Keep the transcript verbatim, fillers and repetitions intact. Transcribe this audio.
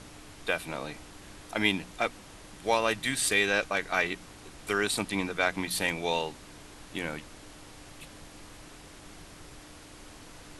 Definitely. I mean, I, while I do say that, like I, there is something in the back of me saying, well, you know,